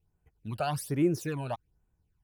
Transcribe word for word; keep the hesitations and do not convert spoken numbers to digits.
متاثرین سے ملاقات